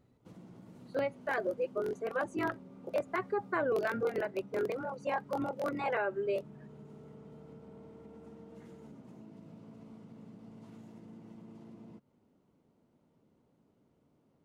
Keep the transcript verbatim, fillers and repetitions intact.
Su estado de conservación está catalogado en la región de Murcia como vulnerable.